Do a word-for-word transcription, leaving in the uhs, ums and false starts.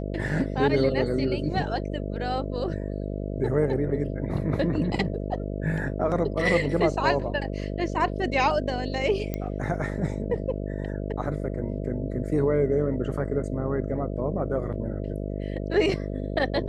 دي أعمل برضه لنفسي غريبة نجمة جدا. وأكتب برافو. دي هواية غريبة جدا. أغرب أغرب من جمع مش الصوابع. عارفة مش عارفة دي عقدة والّا إيه؟ عارفة كان كان كان في هواية دايمًا باشوفها كده اسمها هواية جمع الطوابع، دي أغرب منها بجد.